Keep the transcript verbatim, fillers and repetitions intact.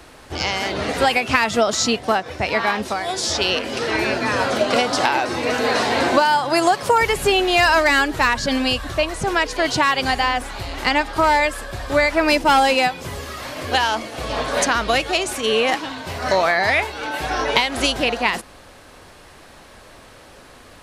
And it's like a casual chic look that you're going for. Chic. There you go. Good job. Well, we look forward to seeing you around Fashion Week. Thanks so much for chatting with us. And of course, where can we follow you? Well, Tomboy K C or M Z Katie Cass.